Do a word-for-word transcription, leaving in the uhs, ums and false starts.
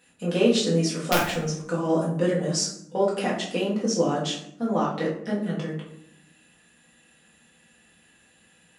Engaged in these reflections of gall and bitterness, Old Ketch gained his lodge, unlocked it, and entered.